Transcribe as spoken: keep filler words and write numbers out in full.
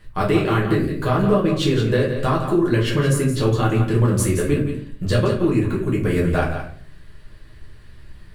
அதே ஆண்டு கான்வாவைச் சேர்ந்த தாக்கூர் லட்சுமண சிங் சௌஹானை திருமணம் செய்த பின் ஜபல்பூரிற்கு குடிபெயர்ந்தார்.